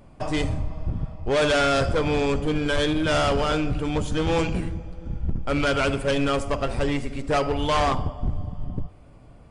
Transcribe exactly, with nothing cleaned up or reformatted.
ولا تموتن إلا وأنتم مسلمون. أما بعد، فإن أصدق الحديث كتاب الله